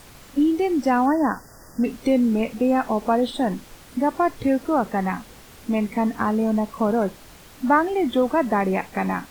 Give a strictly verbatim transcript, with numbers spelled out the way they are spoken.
ᱤᱧ ᱨᱮᱱ ᱡᱟᱶᱟᱭᱟᱜ ᱢᱤᱫᱴᱮᱱ ᱢᱮᱫ ᱨᱮᱭᱟᱜ ᱚᱯᱟᱨᱮᱥᱚᱱ ᱜᱟᱯᱟ ᱴᱷᱟᱹᱣᱠᱟᱹ ᱟᱠᱟᱱᱟ, ᱢᱮᱱᱠᱷᱟᱱ ᱟᱞᱮ ᱚᱱᱟ ᱠᱷᱚᱨᱚᱪ ᱵᱟᱝᱞᱮ ᱡᱚᱜᱟᱲ ᱫᱟᱲᱮᱭᱟᱜ ᱠᱟᱱᱟ ᱾